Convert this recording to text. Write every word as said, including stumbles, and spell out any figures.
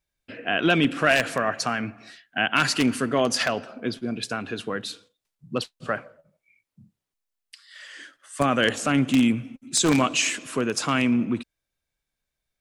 Uh, let me pray for our time, uh, asking for God's help as we understand his words. Let's pray. Father, thank you so much for the time we